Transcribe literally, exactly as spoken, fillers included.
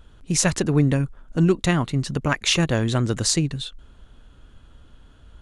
He sat at the window and looked out into the black shadows under the cedars.